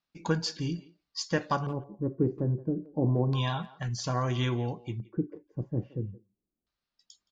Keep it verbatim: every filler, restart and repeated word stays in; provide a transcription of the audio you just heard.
Consequently, Stepanov represented Omonia and Sarajevo in quick succession.